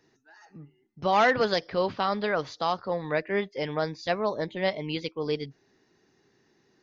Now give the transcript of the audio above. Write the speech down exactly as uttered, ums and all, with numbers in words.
Bard was a co-founder of Stockholm Records and runs several internet and music related